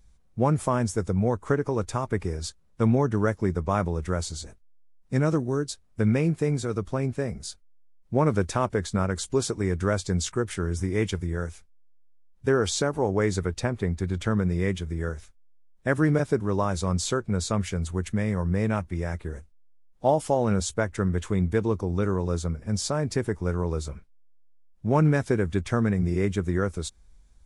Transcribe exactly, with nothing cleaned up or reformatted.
One finds that the more critical a topic is, the more directly the Bible addresses it. In other words, the main things are the plain things. One of the topics not explicitly addressed in Scripture is the age of the earth. There are several ways of attempting to determine the age of the earth. Every method relies on certain assumptions which may or may not be accurate. All fall in a spectrum between biblical literalism and scientific literalism. One method of determining the age of the earth is